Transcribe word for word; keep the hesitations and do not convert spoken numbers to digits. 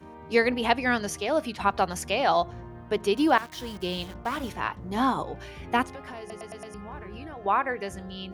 You're going to be heavier on the scale if you topped on the scale, but did you actually gain body fat? No. That's because water, you know, water doesn't mean